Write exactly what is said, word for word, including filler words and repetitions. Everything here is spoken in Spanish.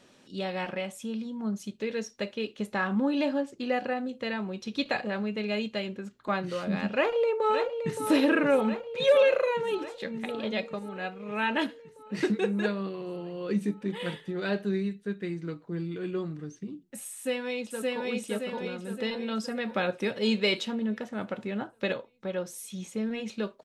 y agarré así el limoncito y resulta que, que estaba muy lejos y la ramita era muy chiquita, era muy delgadita y entonces cuando agarré el limón se rompió la rama y yo caí allá como una rana. No, y se te partió. Ah, tú dijiste, te dislocó el, el hombro, ¿sí? Se me dislocó, se me uy, sí, afortunadamente no se me partió y de hecho a mí nunca se me ha partido nada, pero, pero sí se me dislocó